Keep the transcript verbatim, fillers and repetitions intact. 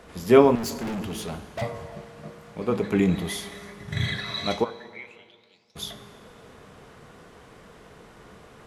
Сделан из плинтуса. Вот это плинтус. Накладка.